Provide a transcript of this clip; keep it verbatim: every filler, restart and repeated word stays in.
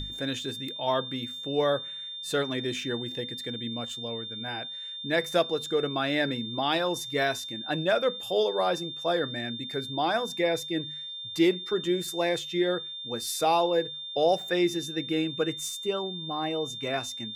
Finished as the R B four. Certainly this year, we think it's going to be much lower than that. Next up, let's go to Miami. Myles Gaskin, another polarizing player, man, because Myles Gaskin did produce last year, was solid, all phases of the game, but it's still Myles Gaskin.